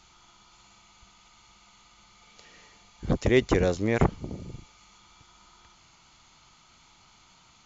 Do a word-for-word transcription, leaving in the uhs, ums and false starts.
Третий размер.